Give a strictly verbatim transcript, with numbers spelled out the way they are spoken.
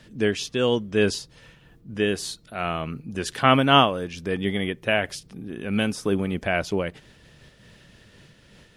there's still this this um, this common knowledge that you're going to get taxed immensely when you pass away.